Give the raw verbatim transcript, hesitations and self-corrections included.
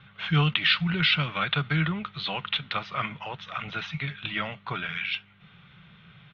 Für die schulische Weiterbildung sorgt das am Ort ansässige Lyon College.